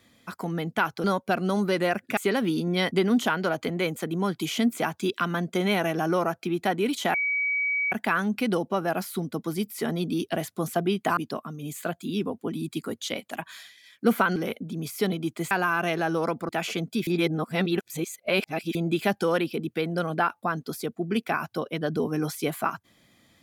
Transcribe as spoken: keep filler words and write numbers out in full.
ha commentato no, per non veder cazzi alla vigne, denunciando la tendenza di molti scienziati a mantenere la loro attività di ricerca anche dopo aver assunto posizioni di responsabilità in ambito amministrativo, politico, eccetera. Lo fanno le dimissioni di scalare la loro proprietà scientifica e gli indicatori che dipendono da quanto si è pubblicato e da dove lo si è fatto.